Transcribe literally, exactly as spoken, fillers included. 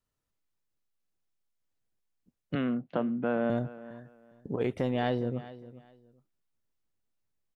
امم طب آه، وايه تاني عايز اروح؟